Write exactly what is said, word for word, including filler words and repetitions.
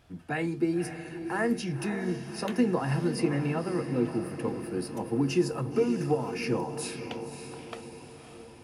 babies, and you do something that I haven't seen any other local photographers offer, which is a boudoir shot.